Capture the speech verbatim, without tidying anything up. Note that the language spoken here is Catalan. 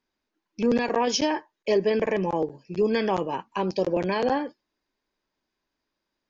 Lluna roja, el vent remou; lluna nova, amb torbonada,